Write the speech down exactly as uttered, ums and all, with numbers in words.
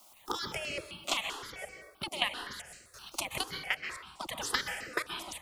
ότι και ανέβασε και τηλεόραση. Και τότε ότι το φάνε μέσα στους